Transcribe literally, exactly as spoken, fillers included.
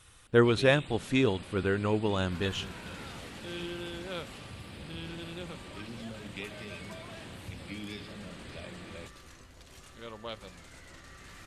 There was ample field for their noble ambition. I got a weapon.